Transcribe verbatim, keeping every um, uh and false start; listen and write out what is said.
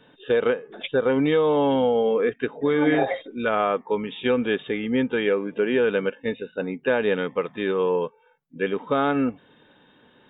Se, re, se reunió este jueves la Comisión de Seguimiento y Auditoría de la Emergencia Sanitaria en el partido de Luján.